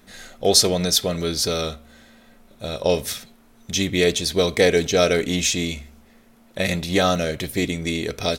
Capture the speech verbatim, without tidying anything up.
Also on this one was uh, uh, of G B H as well, Gedo, Jado, Ishii, and Yano defeating the Apache